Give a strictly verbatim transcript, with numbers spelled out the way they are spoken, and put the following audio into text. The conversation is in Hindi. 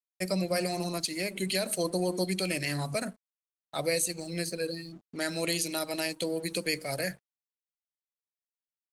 का मोबाइल ऑन होना चाहिए, क्योंकि यार फोटो वोटो भी तो लेने हैं वहां पर। अब ऐसे घूमने चले रहे हैं, मेमोरीज ना बनाए तो वो भी तो बेकार है।